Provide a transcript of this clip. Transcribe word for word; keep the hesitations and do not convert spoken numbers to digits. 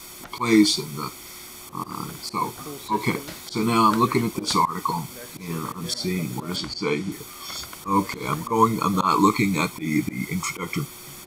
place, and the, uh, so, okay, so now I'm looking at this article, and I'm seeing, what does it say here? Okay, I'm going, I'm not looking at the, the introductory